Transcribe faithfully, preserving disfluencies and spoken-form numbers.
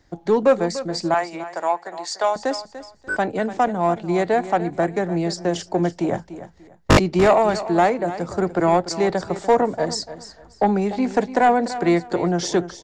doelbewus mislei het rakende die status van een van haar lede van die burgemeesterskomitee. Die D A is bly dat 'n groep raadslede gevorm is om hierdie vertrouensbreuk te ondersoek